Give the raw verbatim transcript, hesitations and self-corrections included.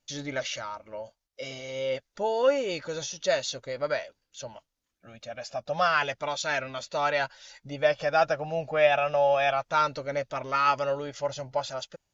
deciso di lasciarlo. E poi cosa è successo? Che vabbè, insomma, lui ci era stato male, però sai, era una storia di vecchia data, comunque erano, era tanto che ne parlavano, lui forse un po' se l'aspettava.